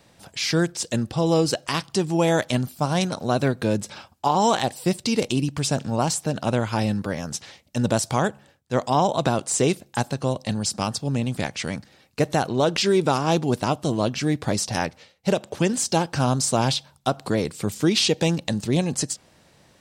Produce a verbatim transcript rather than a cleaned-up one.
Shirts and polos, activewear, and fine leather goods, all at fifty to eighty percent less than other high-end brands. And the best part? They're all about safe, ethical, and responsible manufacturing. Get that luxury vibe without the luxury price tag. Hit up quince.com slash upgrade for free shipping and three sixty.